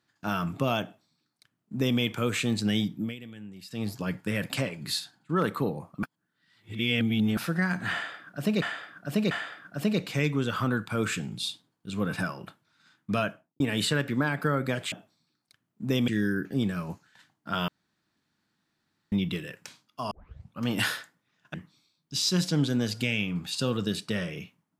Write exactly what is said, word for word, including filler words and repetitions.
Um, but they made potions and they made them in these things like they had kegs. It's really cool. I mean, I forgot. I think, it, I think, it, I think a keg was a hundred potions is what it held. But you know, you set up your macro, got you. They made your, you know, um, and you did it. Oh, I mean, the systems in this game still to this day